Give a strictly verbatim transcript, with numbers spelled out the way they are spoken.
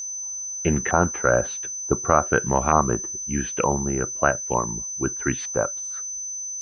In contrast, the Prophet Muhammad used only a platform with three steps.